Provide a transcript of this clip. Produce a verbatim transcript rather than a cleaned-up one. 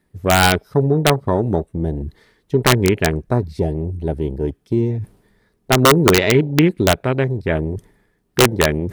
và không muốn đau khổ một mình. Chúng ta nghĩ rằng ta giận là vì người kia. Ta muốn người ấy biết là ta đang giận. Cơn giận